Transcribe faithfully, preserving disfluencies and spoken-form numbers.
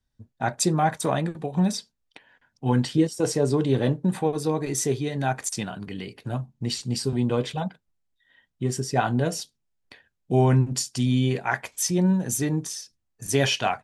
Aktienmarkt so eingebrochen ist. Und hier ist das ja so, die Rentenvorsorge ist ja hier in Aktien angelegt, ne? Nicht, nicht so wie in Deutschland. Hier ist es ja anders. Und die Aktien sind sehr stark